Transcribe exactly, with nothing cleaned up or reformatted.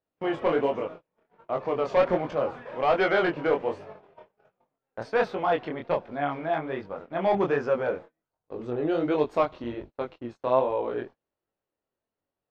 smo ispali dobro. Tako da svaka mu čast. Uradio veliki deo posla. Sve su majke mi top, nemam, nemam da izbara. Ne mogu da izabere. Zanimljivo mi je bilo Caki, Caki i Stava. Ovaj.